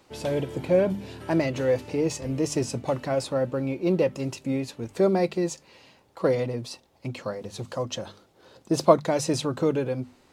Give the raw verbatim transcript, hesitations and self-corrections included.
Episode of The Curb. I'm Andrew F. Pearce, and this is the podcast where I bring you in-depth interviews with filmmakers, creatives, and curators of culture. This podcast is recorded in